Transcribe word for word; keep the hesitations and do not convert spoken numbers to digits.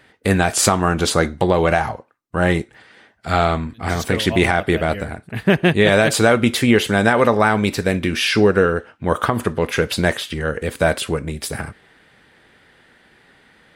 in that summer and just like blow it out, right? Um, I don't think she'd be happy about that. that. Yeah, that, so that would be two years from now. And that would allow me to then do shorter, more comfortable trips next year if that's what needs to happen.